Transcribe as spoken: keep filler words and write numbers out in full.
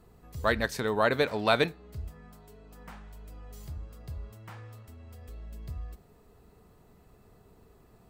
Right next to the right of it, eleven.